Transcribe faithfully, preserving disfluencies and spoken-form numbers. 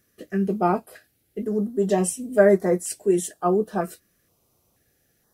and the back, it would be just very tight squeeze. I would have